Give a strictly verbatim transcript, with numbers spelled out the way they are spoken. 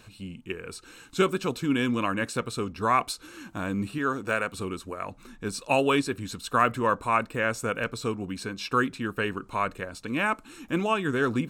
he is. So I hope that you'll tune in when our next episode drops and hear that episode as well. As always, if you subscribe to our podcast, that episode will be sent straight to your favorite podcasting app. And while you're there, leave